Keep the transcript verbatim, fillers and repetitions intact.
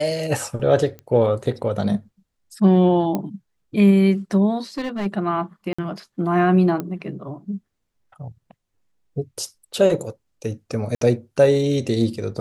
ええ、それは結構、結構だね。そう。えー、どうすればいいかなっていうのがちょっと悩みなんだけど。えちっちゃい子って言っても、え、大体でいいけど、ど